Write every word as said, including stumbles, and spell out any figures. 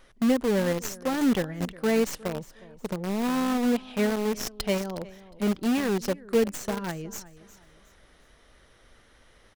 Nibbler is slender and graceful, with a long, hairless tail and ears of good size.